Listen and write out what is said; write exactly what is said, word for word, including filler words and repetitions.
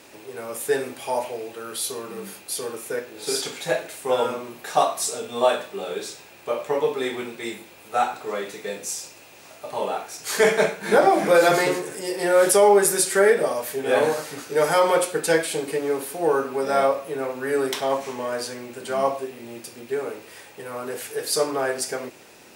you know, a thin pot holder sort of mm. sort of thickness. So it's to protect from um, cuts and light blows, but probably wouldn't be that great against a poleaxe. No, but I mean, you know, it's always this trade-off. You know, yeah. you know, how much protection can you afford without you know really compromising the job that you need to be doing. You know, and if if some night is coming.